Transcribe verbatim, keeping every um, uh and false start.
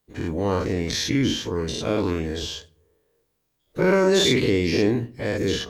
to want an excuse for his ugliness. But on this occasion, at this